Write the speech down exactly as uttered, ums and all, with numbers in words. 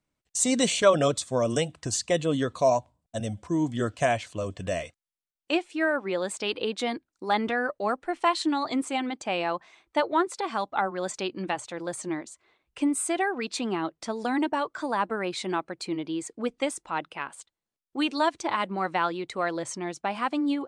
See the show notes for a link to schedule your call and improve your cash flow today. If you're a real estate agent, lender, or professional in San Mateo that wants to help our real estate investor listeners, consider reaching out to learn about collaboration opportunities with this podcast. We'd love to add more value to our listeners by having you